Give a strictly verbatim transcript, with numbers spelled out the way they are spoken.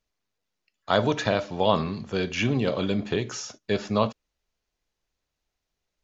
I would have won the Junior Olympics if not